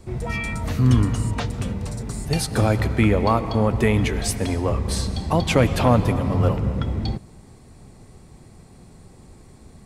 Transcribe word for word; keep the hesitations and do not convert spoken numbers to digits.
Hmm. This guy could be a lot more dangerous than he looks. I'll try taunting him a little.